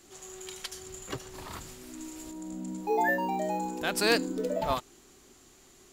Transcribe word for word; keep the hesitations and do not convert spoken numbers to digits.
That's it. Oh.